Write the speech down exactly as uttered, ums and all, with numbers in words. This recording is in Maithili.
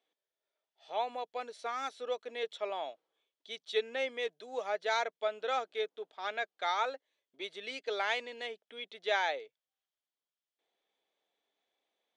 हम अपन साँस रोकने छलहुँ कि चेन्नईमे दू हजार पन्द्रह के तूफानक काल बिजलीक लाइन नहि टूटि जाय।